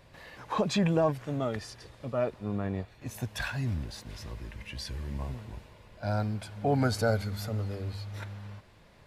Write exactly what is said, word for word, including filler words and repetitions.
What do you love the most about Romania? It's the timelessness of it, which is so remarkable. And almost out of some of those